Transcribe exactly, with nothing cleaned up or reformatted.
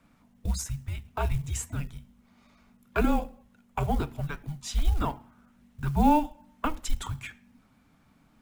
on s'est mis à les distinguer. Alors, avant d'apprendre la comptine, d'abord, un petit truc.